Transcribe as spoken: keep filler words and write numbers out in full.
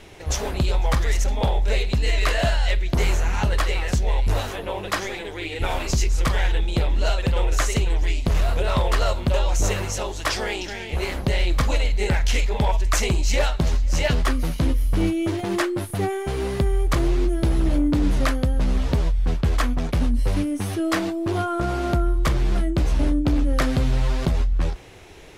twenty on my wrist, come on baby, live it up. Every day's a holiday, that's why I'm puffin' on the greenery. And all these chicks surrounding me, I'm loving on the scenery. But I don't love them though, I sell these hoes a dream. And if they ain't with it, then I kick them off the teams. Yep, yep. If you're feeling sad in the winter, I can feel so warm and tender.